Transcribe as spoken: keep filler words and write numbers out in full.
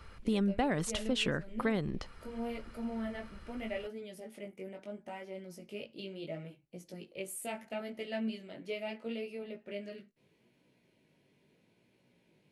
The embarrassed Fisher grinned. ¿Cómo van a poner a los niños al frente de una pantalla, no sé qué? Y mírame, estoy exactamente la misma. Llega al colegio, le prendo el